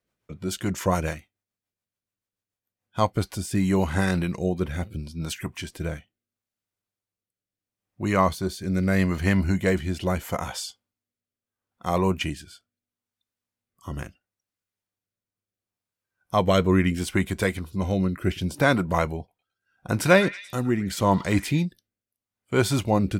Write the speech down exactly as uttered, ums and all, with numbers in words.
But this Good Friday, help us to see your hand in all that happens in the Scriptures today. We ask this in the name of him who gave his life for us, our Lord Jesus. Amen. Our Bible readings this week are taken from the Holman Christian Standard Bible, and today I'm reading Psalm eighteen, verses one to